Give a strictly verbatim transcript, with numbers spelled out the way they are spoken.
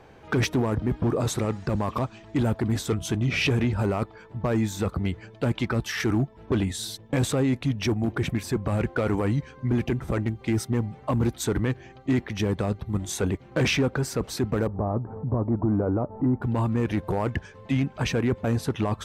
किश्तवाड़ में पुरअसरार धमाका, इलाके में सनसनी, शहरी हलाक, बाईस जख्मी, तहकीकात शुरू, पुलिस। एस आई ए की जम्मू कश्मीर से बाहर कार्रवाई, मिलिटेंट फंडिंग केस में अमृतसर में एक जायदाद मुंसलिक। एशिया का सबसे बड़ा बाग बागी गुलाला एक माह में रिकॉर्ड तीन अशारिया पैंसठ लाख